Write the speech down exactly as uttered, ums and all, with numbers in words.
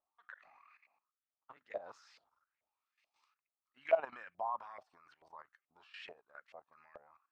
I guess. You gotta admit, Bob Hoskins was like the shit at fucking Mario.